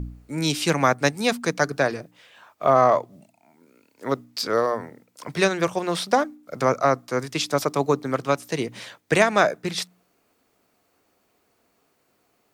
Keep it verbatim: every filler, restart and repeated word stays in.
не фирма-однодневка и так далее. Вот Пленум Верховного Суда от две тысячи двадцатого года номер двадцать три прямо перечисляет